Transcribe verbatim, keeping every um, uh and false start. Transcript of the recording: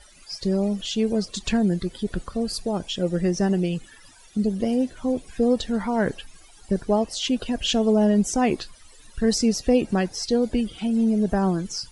Still she was determined to keep a close watch over his enemy, and a vague hope filled her heart that whilst she kept Chauvelin in sight, Percy's fate might still be hanging in the balance.